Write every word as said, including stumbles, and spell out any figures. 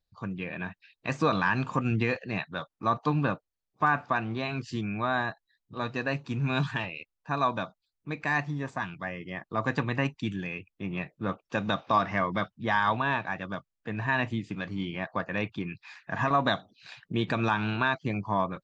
คนเยอะนะไอ้ส่วนร้านคนเยอะเนี่ยแบบเราต้องแบบฟาดฟันแย่งชิงว่าเราจะได้กินเมื่อไหร่ถ้าเราแบบไม่กล้าที่จะสั่งไปอย่างเงี้ยเราก็จะไม่ได้กินเลยอย่างเงี้ยแบบจะแบบต่อแถวแบบยาวมากอาจจะแบบเป็นห้านาทีสิบนาทีอย่างเงี้ยกว่าจะได้กินแต่ถ้าเราแบบมีกำลังมากเพียงพอแบบ